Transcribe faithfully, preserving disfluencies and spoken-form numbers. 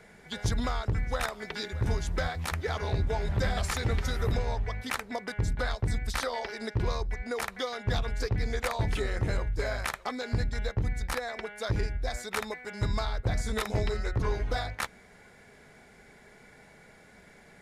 Get your mind around and get it pushed back. Y'all don't want that. I send them to the morgue while keeping my bitches bouncing for sure. In the club with no gun, got them taking it off. Can't help that. I'm that nigga that puts it down once I hit. That's it, them up in the mind, backing them home in the throwback.